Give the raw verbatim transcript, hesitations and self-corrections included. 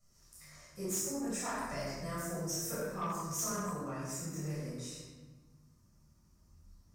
Its former trackbed now forms a footpath and cycleway through the village.